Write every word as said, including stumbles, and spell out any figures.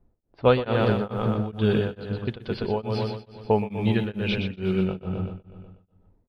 Zwei Jahre danach wurde er zum Ritter des Ordens vom niederländischen Löwen ernannt.